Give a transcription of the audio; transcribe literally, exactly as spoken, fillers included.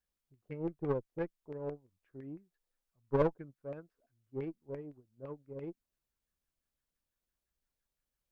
He came to a thick grove of trees, a broken fence, a gateway with no gate,